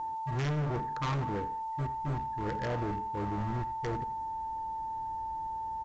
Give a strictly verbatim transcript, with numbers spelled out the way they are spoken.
During this Congress, two seats were added for the new state.